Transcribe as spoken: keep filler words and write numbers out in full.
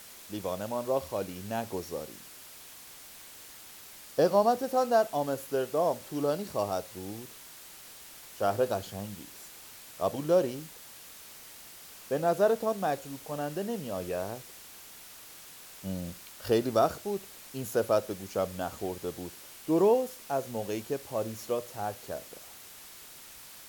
لیوانمان را خالی نگذارید. اقامتتان در آمستردام طولانی خواهد بود؟ شهر قشنگی است. قبول دارید؟ به نظرتان مجذوب کننده نمی آید؟ خیلی وقت بود این صفت به گوشم نخورده بود، درست از موقعی که پاریس را ترک کردم.